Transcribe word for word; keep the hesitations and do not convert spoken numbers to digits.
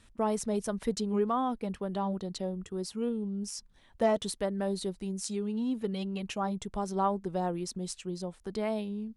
Bryce made some fitting remark and went out and home to his rooms, there to spend most of the ensuing evening in trying to puzzle out the various mysteries of the day.